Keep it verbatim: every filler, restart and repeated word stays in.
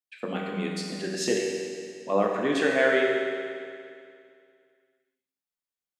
for my commutes into the city, while our producer Harry